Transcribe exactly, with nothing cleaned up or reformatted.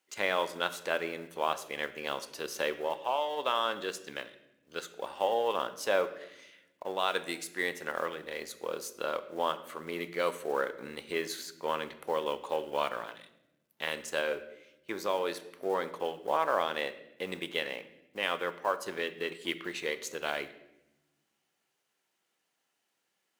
details, enough study and philosophy and everything else to say, well, hold on just a minute. Just hold on. So a lot of the experience in our early days was the want for me to go for it and his wanting to pour a little cold water on it. And so he was always pouring cold water on it in the beginning. Now, there are parts of it that he appreciates that I